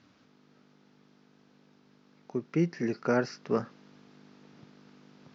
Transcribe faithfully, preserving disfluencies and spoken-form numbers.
купить лекарства